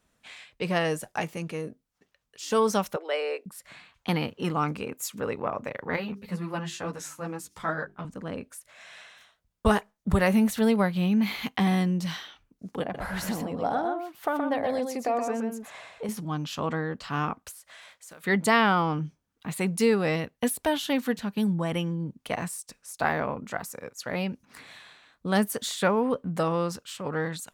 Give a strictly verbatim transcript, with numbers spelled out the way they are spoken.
because I think it shows off the legs and it elongates really well there, right? Because we want to show the slimmest part of the legs. But what I think is really working, and what I personally love from the early two thousands is one shoulder tops. So if you're down, I say do it, especially if we're talking wedding guest style dresses, right? Let's show those shoulders